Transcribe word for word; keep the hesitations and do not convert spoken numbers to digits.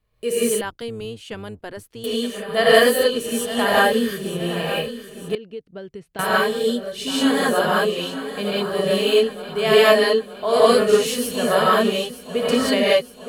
اس علاقے میں شمن پرستی دراصل اس کی تاریخ ہی میں ہے۔ گلگت بلتستان کی شینا زبان میں انہیں گوہیل، دیانل اور بلوچستان زبان میں بٹل شہد